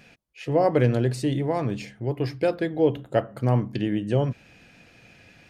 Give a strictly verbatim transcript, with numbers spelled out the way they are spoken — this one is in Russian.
Швабрин Алексей Иваныч вот уж пятый год как к нам переведен.